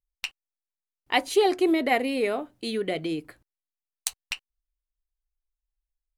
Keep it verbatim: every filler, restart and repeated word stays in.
Achiel kimedo ariyo iyudo adek.